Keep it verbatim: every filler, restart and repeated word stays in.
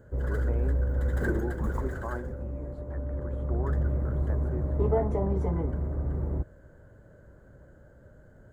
Remain, you will quickly find ease and be restored to your senses. 이번 정류장은